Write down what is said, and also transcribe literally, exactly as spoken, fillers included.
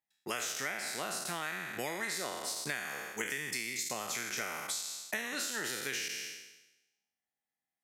Less stress, less time, more results. Now, with Indeed Sponsored Jobs. And listeners of this